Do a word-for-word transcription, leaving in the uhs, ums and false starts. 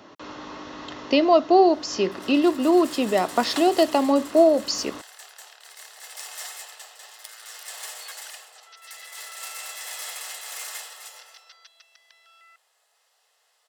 Ты мой пупсик, и люблю тебя, пошлет это мой пупсик.